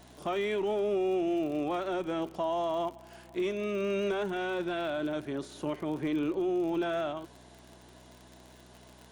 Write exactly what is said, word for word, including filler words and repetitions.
خير وأبقى إن هذا لفي الصحف الأولى.